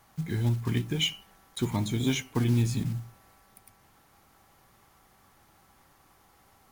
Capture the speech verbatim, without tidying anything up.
gehören politisch zu Französisch-Polynesien.